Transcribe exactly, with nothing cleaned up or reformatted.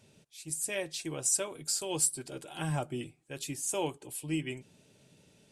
She said she was so exhausted at Ahaby that she thought of leaving.